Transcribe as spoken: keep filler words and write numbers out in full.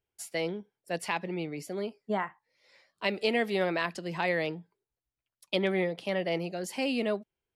thing that's happened to me recently? Yeah. I'm interviewing, I'm actively hiring, interviewing a candidate, and he goes, hey, you know,